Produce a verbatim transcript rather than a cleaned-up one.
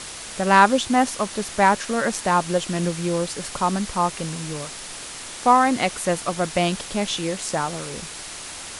The lavishness of this bachelor establishment of yours is common talk in New York, far in excess of a bank cashier's salary.